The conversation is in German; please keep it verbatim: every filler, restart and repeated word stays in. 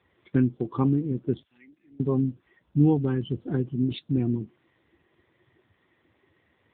können Programme ihr Design ändern, nur weil das alte nicht mehr nutzt.